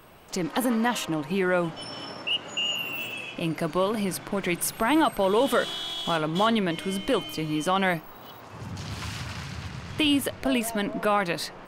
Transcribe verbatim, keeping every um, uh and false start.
him as a national hero. In Kabul, his portrait sprang up all over, while a monument was built in his honour. These policemen guard it,